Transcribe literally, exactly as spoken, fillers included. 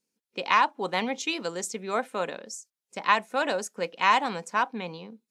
The app will then retrieve a list of your photos. To add photos, click Add on the top menu.